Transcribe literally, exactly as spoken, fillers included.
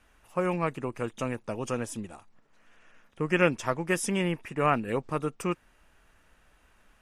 허용하기로 결정했다고 전했습니다. 독일은 자국의 승인이 필요한 레오파드 투